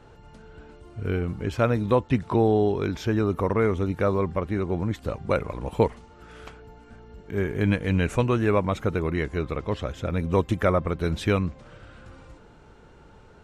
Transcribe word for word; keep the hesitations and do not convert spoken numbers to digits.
Eh, ¿Es anecdótico el sello de correos dedicado al Partido Comunista? Bueno, a lo mejor. Eh, en, en el fondo lleva más categoría que otra cosa. Es anecdótica la pretensión